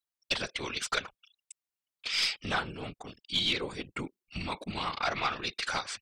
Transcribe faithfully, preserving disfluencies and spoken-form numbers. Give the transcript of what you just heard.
irratti waliif galu. Naannoon kun yeroo hedduu maquma armaan olitti kaafne